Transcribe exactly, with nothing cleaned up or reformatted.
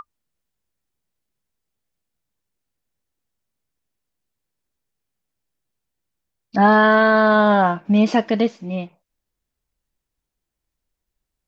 ああ、名作ですね。